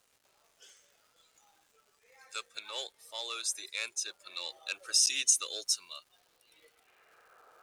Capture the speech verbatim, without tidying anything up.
The penult follows the antepenult and precedes the ultima.